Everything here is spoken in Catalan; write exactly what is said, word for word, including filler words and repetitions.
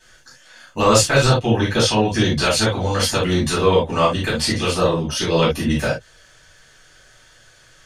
La despesa pública sol utilitzar-se com un estabilitzador econòmic en cicles de reducció de l'activitat.